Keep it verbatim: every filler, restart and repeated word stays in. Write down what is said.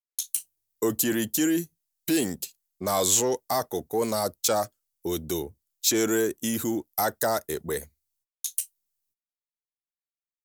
Okirikiri pink n'azụ akụkụ na-acha odo chere ihu aka ekpe.